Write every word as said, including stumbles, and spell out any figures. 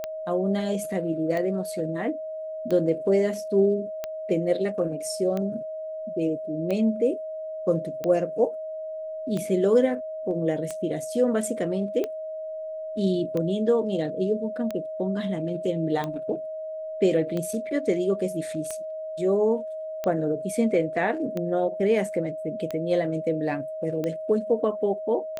a una estabilidad emocional donde puedas tú tener la conexión de tu mente con tu cuerpo, y se logra con la respiración básicamente, y poniendo, mira, ellos buscan que pongas la mente en blanco, pero al principio te digo que es difícil. Yo cuando lo quise intentar, no creas que, me, que tenía la mente en blanco, pero después poco a poco